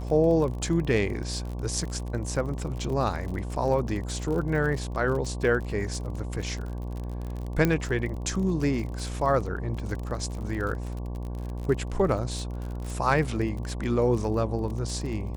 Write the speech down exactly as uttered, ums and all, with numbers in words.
whole of two days, the sixth and seventh of July, we followed the extraordinary spiral staircase of the fissure, penetrating two leagues farther into the crust of the earth, which put us five leagues below the level of the sea.